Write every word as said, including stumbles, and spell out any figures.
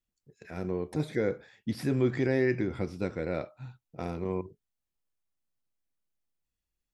あの、確かいつでも受けられるはずだから、あの、